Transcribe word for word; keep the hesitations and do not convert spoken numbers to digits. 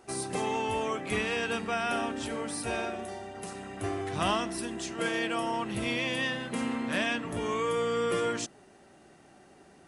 Forget about yourself, concentrate on Him and worship.